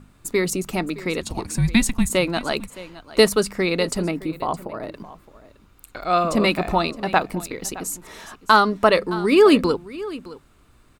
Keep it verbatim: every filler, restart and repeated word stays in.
conspiracies can't be created to look. So he's basically saying that, like, this was created to make you fall for it. Oh, to make okay. a point about conspiracies. Um, but it really blew